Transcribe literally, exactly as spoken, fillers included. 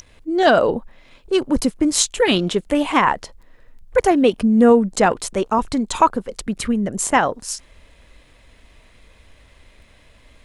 No, it would have been strange if they had, but I make no doubt they often talk of it between themselves.